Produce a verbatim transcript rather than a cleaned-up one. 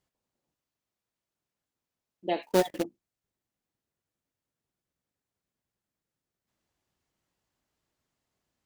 De acuerdo.